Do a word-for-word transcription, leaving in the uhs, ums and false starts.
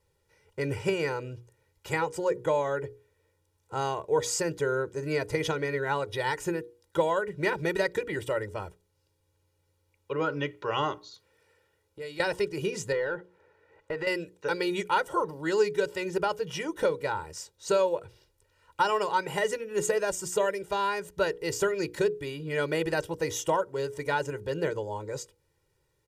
and Ham, Council at guard uh, or center. Then you have Tayshaun Manning or Alec Jackson at guard. Yeah, maybe that could be your starting five. What about Nick Brahms? Yeah, you got to think that he's there. And then, I mean, you, I've heard really good things about the JUCO guys. So, I don't know. I'm hesitant to say that's the starting five, but it certainly could be. You know, maybe that's what they start with, the guys that have been there the longest.